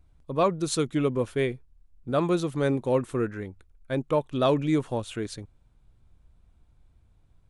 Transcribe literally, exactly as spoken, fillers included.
About the circular buffet, numbers of men called for a drink and talked loudly of horse racing.